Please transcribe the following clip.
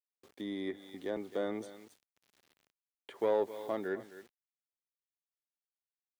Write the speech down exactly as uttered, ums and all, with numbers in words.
the Gens Benz twelve hundred.